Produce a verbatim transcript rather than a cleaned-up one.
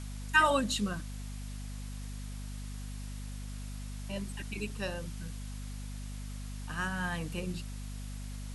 A última. Essa que ele canta. Ah, entendi.